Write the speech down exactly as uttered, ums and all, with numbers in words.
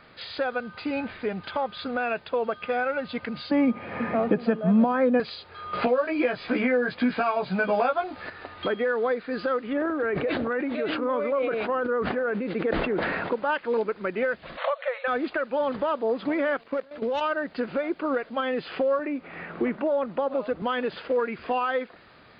seventeenth in Thompson, Manitoba, Canada. As you can see, it's at minus forty. Yes, the year is two thousand eleven. My dear wife is out here uh, getting ready. Just go a little bit farther out here. I need to get you. Go back a little bit, my dear. Okay, now you start blowing bubbles. We have put water to vapor at minus forty. We've blown bubbles at minus forty-five.